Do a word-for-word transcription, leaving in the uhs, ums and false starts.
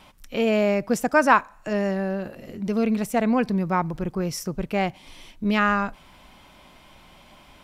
E questa cosa eh, devo ringraziare molto mio babbo per questo, perché mi ha